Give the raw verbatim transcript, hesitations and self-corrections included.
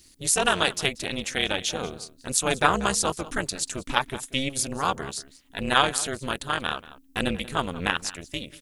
You said I might take to any trade I chose, and so I bound myself apprentice to a pack of thieves and robbers, and now I've served my time out, and am become a master thief.